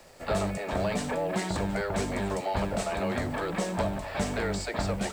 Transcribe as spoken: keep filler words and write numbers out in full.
in length always, so bear with me for a moment, and I know you've heard them, but there are six subjects.